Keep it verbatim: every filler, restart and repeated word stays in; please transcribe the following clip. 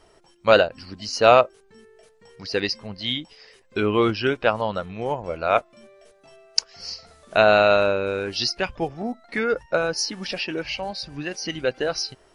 Voilà, je vous dis ça. Vous savez ce qu'on dit. Heureux jeu, perdant en amour, voilà. Euh, J'espère pour vous que euh, si vous cherchez love chance, vous êtes célibataire. Si